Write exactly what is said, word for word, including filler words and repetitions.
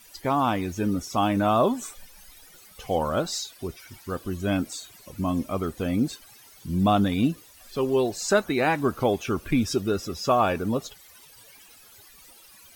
sky is in the sign of Taurus, which represents, among other things, money. So we'll set the agriculture piece of this aside, and let's